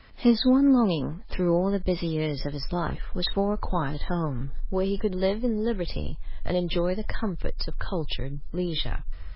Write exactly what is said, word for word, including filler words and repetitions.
His one longing through all the busy years of his life was for a quiet home, where he could live in liberty and enjoy the comforts of cultured leisure.